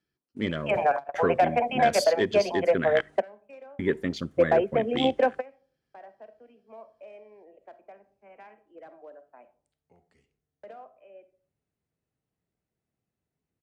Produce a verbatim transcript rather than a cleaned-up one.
you know, trophy mess. It just, it's going to happen to get things from point A to point B.